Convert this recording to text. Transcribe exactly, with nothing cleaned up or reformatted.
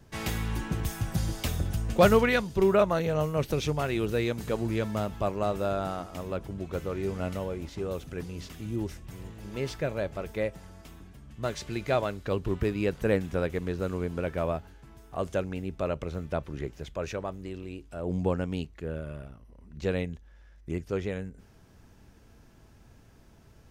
Quan obríem programa i en el nostre sumari us dèiem que volíem parlar de la convocatòria d'una nova edició dels Premis Youth, més que res perquè m'explicaven que el proper dia trenta d'aquest mes de novembre acaba el termini per a presentar projectes. Per això vam dir-li a un bon amic, eh, gerent, director gerent